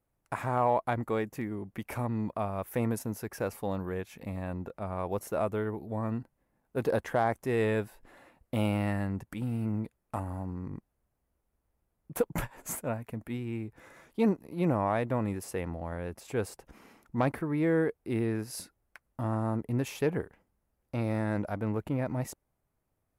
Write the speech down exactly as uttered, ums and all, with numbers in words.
how I'm going to become uh, famous and successful and rich, and uh, what's the other one? Attractive, and being um, the best that I can be. You, you know, I don't need to say more. It's just my career is um, in the shitter, and I've been looking at my